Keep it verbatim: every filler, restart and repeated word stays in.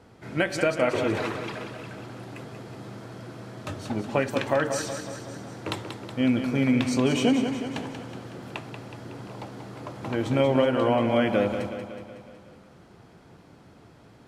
Next step, actually, so we place the parts in the cleaning solution. There's no right or wrong way to